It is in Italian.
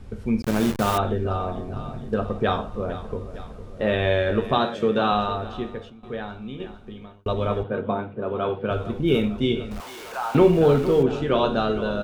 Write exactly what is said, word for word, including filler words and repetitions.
funzionalità della, della propria app, ecco. Eh, lo faccio da circa cinque anni, prima lavoravo per banche, lavoravo per altri clienti. Non molto uscirò dal